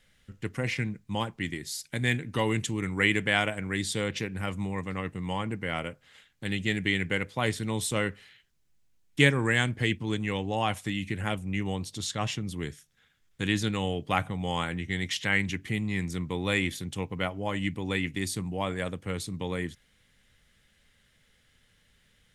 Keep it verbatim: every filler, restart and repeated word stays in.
depression might be this, and then go into it and read about it and research it and have more of an open mind about it. And you're going to be in a better place. And also get around people in your life that you can have nuanced discussions with, that isn't all black and white, and you can exchange opinions and beliefs and talk about why you believe this and why the other person believes.